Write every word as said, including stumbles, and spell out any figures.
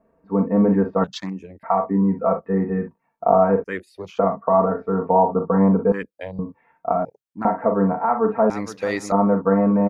when images start changing, copy needs updated, uh, if they've switched out products or evolved the brand a bit and uh, not covering the advertising space on their brand name.